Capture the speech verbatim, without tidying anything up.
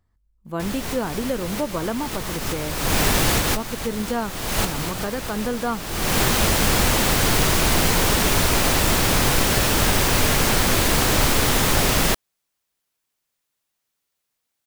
வண்டிக்கு அடியில ரொம்ப பலமா பட்டுடுச்சே. அப்பாக்கு தெரிஞ்சா நம்ம கதை கந்தல் தான்.